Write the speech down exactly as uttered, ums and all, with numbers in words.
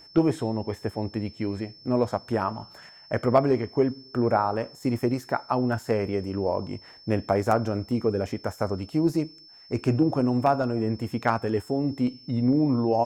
Dove sono queste fonti di chiusi? Non lo sappiamo. È probabile che quel plurale si riferisca a una serie di luoghi nel paesaggio antico della città-stato di Chiusi e che dunque non vadano identificate le fonti in un luogo